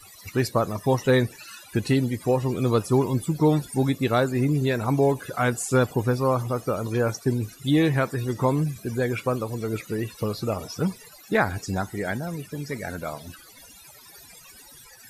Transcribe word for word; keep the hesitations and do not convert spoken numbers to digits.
Gesprächspartner vorstellen für Themen wie Forschung, Innovation und Zukunft. Wo geht die Reise hin hier in Hamburg? Als äh, Professor Doktor Andreas Tim Giel, herzlich willkommen. Bin sehr gespannt auf unser Gespräch. Toll, dass du da bist. Ne? Ja, herzlichen Dank für die Einladung. Ich bin sehr gerne da.